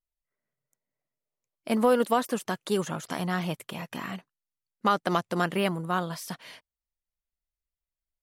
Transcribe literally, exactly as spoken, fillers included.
En voinut vastustaa kiusausta enää hetkeäkään. Malttamattoman riemun vallassa